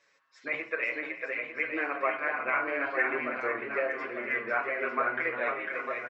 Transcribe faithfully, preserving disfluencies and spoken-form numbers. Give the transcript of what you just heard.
ಸ್ನೇಹಿತರೆ ವಿಜ್ಞಾನ ಪಾಠ ಗ್ರಾಮೀಣ ಹಳ್ಳಿ ಮತ್ತು ವಿದ್ಯಾರ್ಥಿಗಳಿಗೆ ಗ್ರಾಮೀಣ ಮಕ್ಕಳಿಗಾಗಿ